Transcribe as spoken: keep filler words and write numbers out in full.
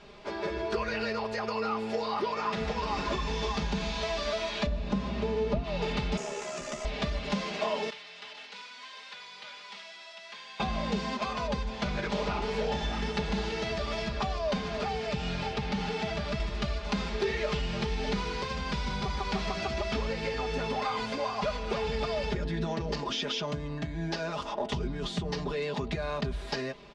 Colère édentaire dans la foi, dans la foi. Cherchant une lueur entre murs sombres et regards de fer.